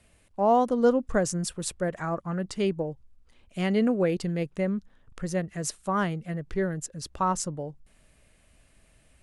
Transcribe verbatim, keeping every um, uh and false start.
All the little presents were spread out on a table, and in a way to make them present as fine an appearance as possible.